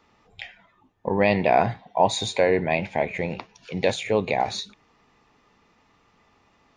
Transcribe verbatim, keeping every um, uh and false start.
Orenda also started manufacturing industrial gas.